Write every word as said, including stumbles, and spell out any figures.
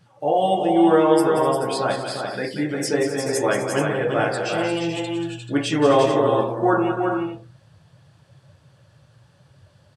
all the U R Ls that run their sites. They can even say things like when they had last changed, which U R Ls were more important.